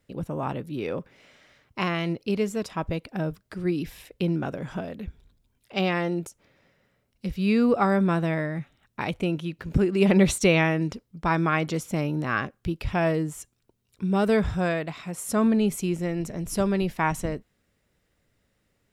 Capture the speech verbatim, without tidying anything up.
with a lot of you. And it is the topic of grief in motherhood. And if you are a mother, I think you completely understand by my just saying that, because motherhood has so many seasons and so many facets.